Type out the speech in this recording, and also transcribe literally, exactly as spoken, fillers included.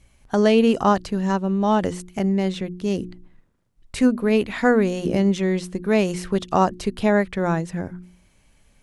A lady ought to have a modest and measured gait. Too great hurry injures the grace which ought to characterize her.